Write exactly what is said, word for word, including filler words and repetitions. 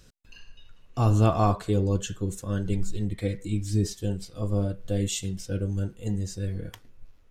Other archaeological findings indicate the existence of a Dacian settlement in this area.